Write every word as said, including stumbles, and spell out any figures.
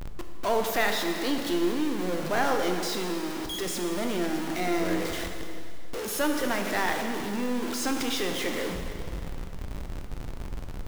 old-fashioned thinking well into this millennium, and right. something like that, you, you something should have triggered.